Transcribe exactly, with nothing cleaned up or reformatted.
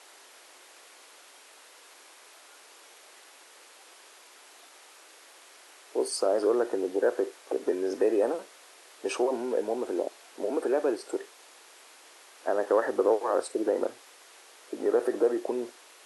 بص، عايز اقول لك ان الجرافيك بالنسبه لي انا مش هو المهم المهم في اللعبه. المهم في اللعبه الستوري. انا كواحد بدور على ستوري دايما، الجرافيك ده بيكون